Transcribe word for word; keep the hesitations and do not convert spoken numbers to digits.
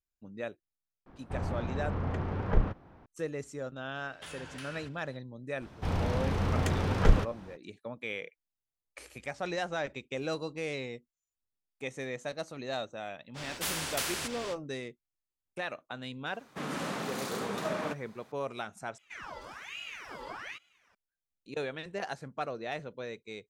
Mundial. Y casualidad, se lesiona, se lesiona a Neymar en el Mundial, en Colombia. Y es como que, qué casualidad, ¿sabes? Que qué loco que, que se dé esa casualidad. O sea, imagínate en un capítulo donde, claro, a Neymar, por ejemplo, por lanzarse. Y obviamente hacen parodia a eso, pues, de que